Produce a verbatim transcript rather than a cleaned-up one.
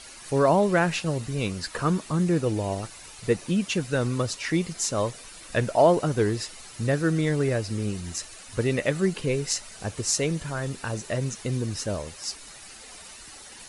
For all rational beings come under the law that each of them must treat itself and all others never merely as means, but in every case at the same time as ends in themselves.